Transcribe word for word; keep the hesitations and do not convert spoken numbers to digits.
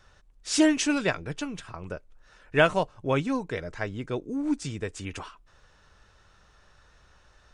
先吃了两个正常的，然后我又给了他一个乌鸡的鸡爪。